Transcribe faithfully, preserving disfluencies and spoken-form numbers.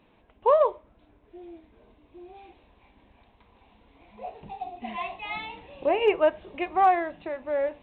Woo! Wait, let's get Briar's turn first.